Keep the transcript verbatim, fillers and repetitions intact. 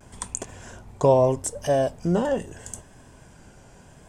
called uh, no.